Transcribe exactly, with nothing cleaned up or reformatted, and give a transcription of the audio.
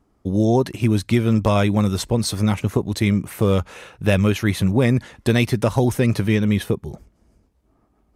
award he was given by one of the sponsors of the national football team for their most recent win, donated the whole thing to Vietnamese football.